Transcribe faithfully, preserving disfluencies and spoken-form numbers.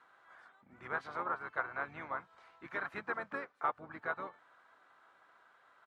diversas obras del cardenal Newman y que recientemente ha publicado